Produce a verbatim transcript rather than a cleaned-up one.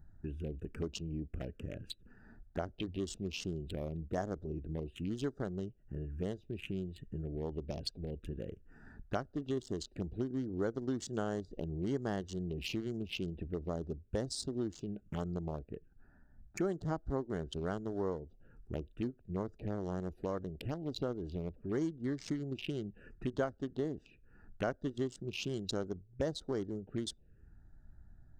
of the Coaching You podcast. Doctor Disc machines are undoubtedly the most user-friendly and advanced machines in the world of basketball today. Doctor Disc has completely revolutionized and reimagined the shooting machine to provide the best solution on the market. Join top programs around the world like Duke, North Carolina, Florida, and countless others and upgrade your shooting machine to Doctor Disc. Doctor Disc machines are the best way to increase